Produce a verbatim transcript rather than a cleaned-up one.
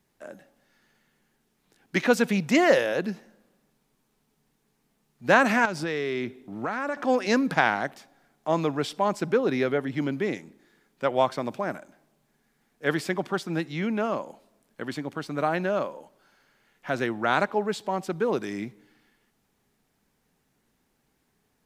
Because if he did, that has a radical impact on the responsibility of every human being that walks on the planet. Every single person that you know, every single person that I know, has a radical responsibility